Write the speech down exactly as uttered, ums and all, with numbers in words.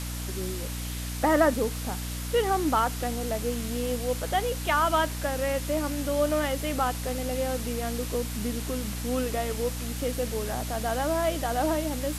गई है। पहला जोक था। फिर हम बात करने लगे, ये वो पता नहीं क्या बात कर रहे थे, हम दोनों ऐसे ही बात करने लगे और दिव्यांशु को बिल्कुल भूल गए। वो पीछे से बोल रहा था, दादा भाई दादा भाई हमने